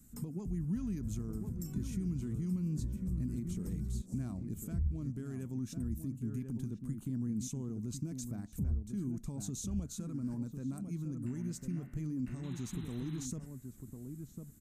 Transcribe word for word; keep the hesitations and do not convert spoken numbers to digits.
But what we really observe is humans are humans and apes are apes. Now, if fact one buried evolutionary thinking deep into the Precambrian soil, this next fact, fact two, tosses so much sediment on it that not even the greatest team of paleontologists with the latest sub